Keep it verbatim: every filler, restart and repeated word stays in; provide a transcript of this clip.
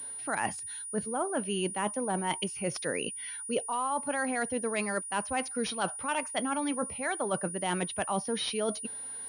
For us, with LolaVie, that dilemma is history. We all put our hair through the ringer. That's why it's crucial to have products that not only repair the look of the damage, but also shield